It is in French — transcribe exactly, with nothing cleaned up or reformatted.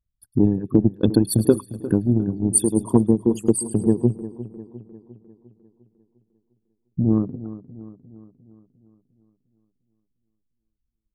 Et à côté de Hunter x Hunter, t'as vu, il y a une série trente d'un cours, je sais pas si tu as regardé. Ouais.